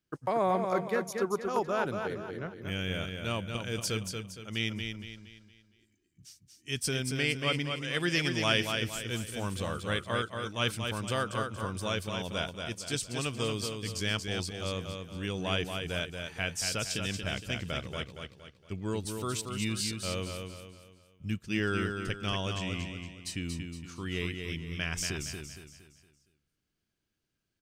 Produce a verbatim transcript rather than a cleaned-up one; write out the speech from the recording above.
bomb against to repel that invader. You know? Yeah, yeah, yeah. No, no, it's a. It's a I mean, it's an. Ama- I mean, everything in life informs art, right? Art, art, life informs art. Art informs life, and all of that. It's just one of those examples of real life that had such an impact. Think about it, like the world's first use of nuclear technology to create a massive